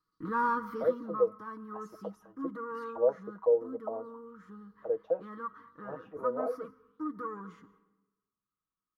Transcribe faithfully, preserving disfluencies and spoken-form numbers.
La vieille montagne aussi Poudauge, Poudauge. Et alors, euh, prononcez Poudauge.